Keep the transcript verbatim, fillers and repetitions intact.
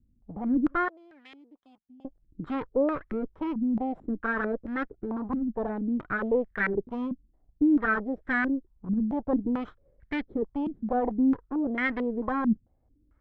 भूमिका में लीड करते जे ओ एके विदे सकारात्मक अनुभव कराने आले करके ई राजस्थान, मध्य प्रदेश ते छत्तीसगढ़ दी उन्हें दे विधान